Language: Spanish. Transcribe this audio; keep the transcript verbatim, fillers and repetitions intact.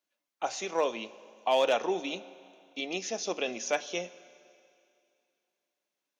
Así Robbie, ahora Ruby, inicia su aprendizaje